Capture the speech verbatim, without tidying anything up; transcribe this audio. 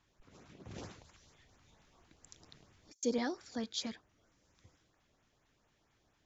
сериал флетчер